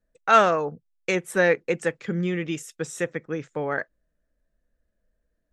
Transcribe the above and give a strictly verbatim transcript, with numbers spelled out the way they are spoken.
Oh, it's a it's a community specifically for